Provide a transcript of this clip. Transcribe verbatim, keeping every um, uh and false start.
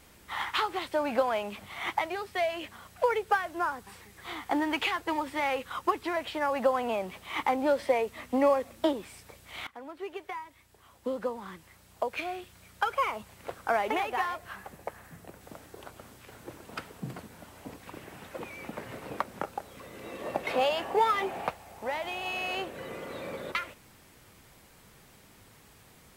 how fast are we going? And you'll say, forty-five knots. And then the captain will say, what direction are we going in? And you'll say, northeast. And once we get that, we'll go on. Okay? Okay. All right, make up. Take one. Ready?